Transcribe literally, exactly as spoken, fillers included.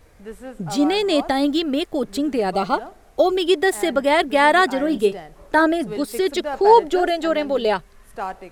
जि'नें नेताएं गी में कोचिंग देआ दा हा, ओह् मिगी दस्से बगैर गैर हाजर होई गे तां में गुस्से च खूब जोरें जोरें बोल्लेआ।